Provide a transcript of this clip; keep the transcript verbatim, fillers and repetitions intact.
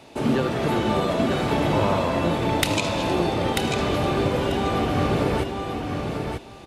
인자가 지켜보는 거야.